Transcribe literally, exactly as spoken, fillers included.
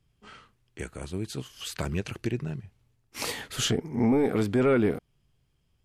и оказывается в ста метрах перед нами. Слушай, мы разбирали